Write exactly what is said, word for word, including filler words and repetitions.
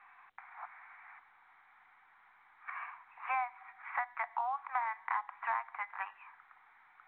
"Yes," said the old man abstractedly.